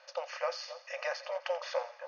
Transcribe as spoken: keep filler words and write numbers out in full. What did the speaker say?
Gaston Floss et Gaston Tongson.